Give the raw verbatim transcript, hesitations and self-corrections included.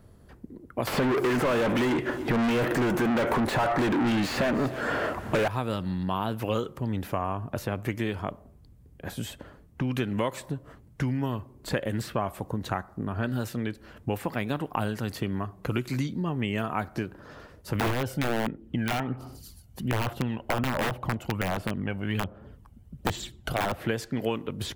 Og så jo ældre jeg blev, jo mere gled den der kontakt lidt ud i sandet. Og jeg har været meget vred på min far. Altså jeg har virkelig har, jeg synes, du er den voksne, du må tage ansvar for kontakten. Og han havde sådan lidt, hvorfor ringer du aldrig til mig? Kan du ikke lide mig mere? Agtigt. Så vi havde sådan en, en lang, vi har haft sådan nogle on-off kontroverser med, hvor vi har drejet flasken rundt og